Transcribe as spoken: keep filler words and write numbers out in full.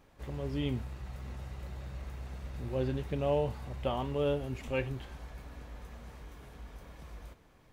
Kann man sehen. Ich weiß ja nicht genau, ob der andere entsprechend